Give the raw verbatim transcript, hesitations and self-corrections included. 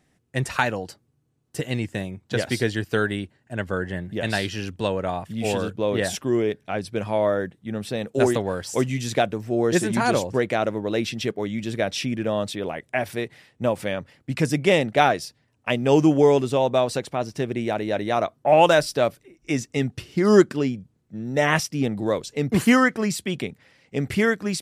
entitled to anything just yes. because you're thirty and a virgin, yes. and now you should just blow it off. You or, should just blow it. Yeah. Screw it. It's been hard. You know what I'm saying? That's or, the worst. Or you just got divorced, it's and entitled. You just break out of a relationship, or you just got cheated on, so you're like, F it. No, fam. Because again, guys, I know the world is all about sex positivity, yada, yada, yada. All that stuff is empirically nasty and gross. Empirically speaking. Empirically speaking.